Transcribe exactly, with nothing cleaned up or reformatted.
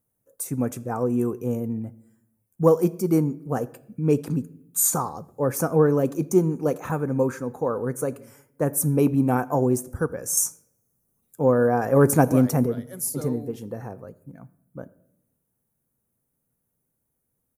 too much value in, well, it didn't like make me sob or something, or like it didn't like have an emotional core, where it's like that's maybe not always the purpose, or uh, or it's not the right, intended right. so, intended vision to have, like, you know. But